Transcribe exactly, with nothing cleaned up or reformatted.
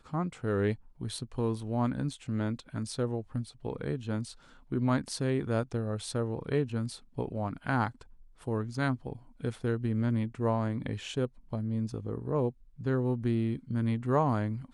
contrary, we suppose one instrument and several principal agents, we might say that there are several agents but one act. For example, if there be many drawing a ship by means of a rope, there will be many drawing,